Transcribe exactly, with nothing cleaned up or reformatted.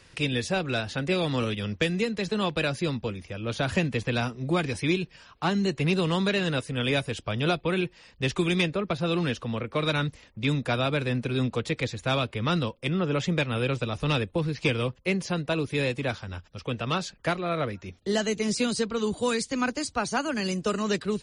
Quien les habla, Santiago Morollón. Pendientes de una operación policial, los agentes de la Guardia Civil han detenido a un hombre de nacionalidad española por el descubrimiento el pasado lunes, como recordarán, de un cadáver dentro de un coche que se estaba quemando en uno de los invernaderos de la zona de Pozo Izquierdo, en Santa Lucía de Tirajana. Nos cuenta más Carla Larrabeiti. La detención se produjo este martes pasado en el entorno de Cruz